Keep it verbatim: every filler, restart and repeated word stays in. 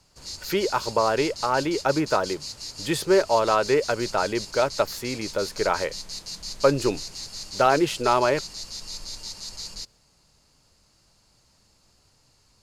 فی اخبار آلِ ابی طالب جس میں اولادِ ابی طالب کا تفصیلی تذکرہ ہے۔ پنجم، دانش نامۂ